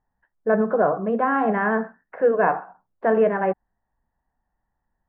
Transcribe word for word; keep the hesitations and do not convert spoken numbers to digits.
แล้วนุกก็แบบว่าไม่ได้นะคือแบบจะเรียนอะไร